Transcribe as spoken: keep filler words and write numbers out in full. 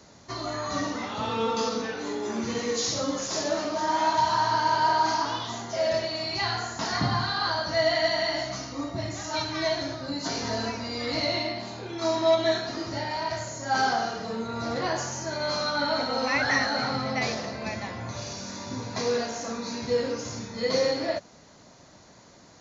Deus se deu.